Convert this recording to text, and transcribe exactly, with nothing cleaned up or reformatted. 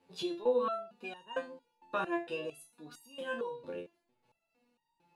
llevó ante Adán para que les pusiera nombre.